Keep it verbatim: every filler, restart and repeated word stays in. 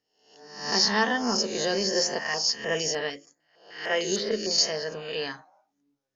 Es narren els episodis destacats per Elisabet, la il·lustre princesa d'Hongria.